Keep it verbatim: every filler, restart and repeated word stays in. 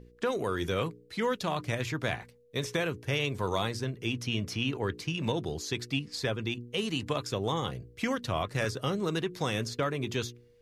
Don't worry, though. Pure Talk has your back. Instead of paying Verizon, A T and T, or T-Mobile sixty, seventy, eighty bucks a line, Pure Talk has unlimited plans starting at just